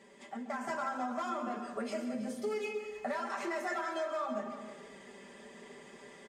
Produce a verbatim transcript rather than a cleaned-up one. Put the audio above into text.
بتاع سبعة نوفمبر والحزب الدستوري، احنا سبعة نوفمبر